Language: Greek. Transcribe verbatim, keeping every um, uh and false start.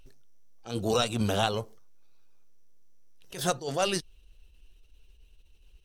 αγκουράκι μεγάλο και θα το βάλεις